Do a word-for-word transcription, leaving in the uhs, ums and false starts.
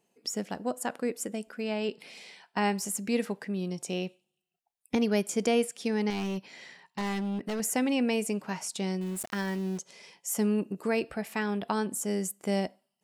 of like WhatsApp groups that they create. Um, so it's a beautiful community. Anyway, today's Q and A, um, there were so many amazing questions and some great profound answers that